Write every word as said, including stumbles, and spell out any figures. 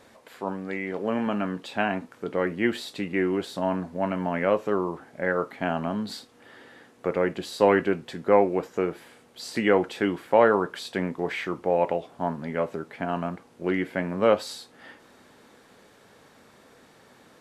from the aluminum tank that I used to use on one of my other air cannons, but I decided to go with the C O two fire extinguisher bottle on the other cannon, leaving this.